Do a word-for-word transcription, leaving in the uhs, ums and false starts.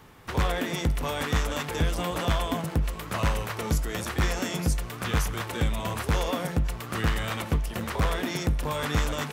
Party, party like there's no dawn. All of those crazy feelings, just put them on the floor. We're gonna fucking party, party like